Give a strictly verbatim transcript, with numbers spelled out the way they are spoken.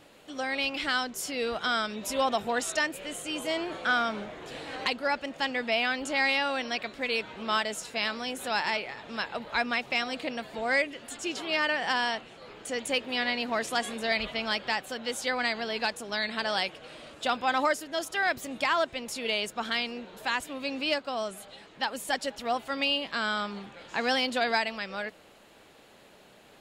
Learning how to um, do all the horse stunts this season. Um, I grew up in Thunder Bay, Ontario, in like a pretty modest family, so I, my, my family couldn't afford to teach me how to uh, to take me on any horse lessons or anything like that. So this year, when I really got to learn how to like jump on a horse with no stirrups and gallop in two days behind fast-moving vehicles, that was such a thrill for me. Um, I really enjoy riding my motor.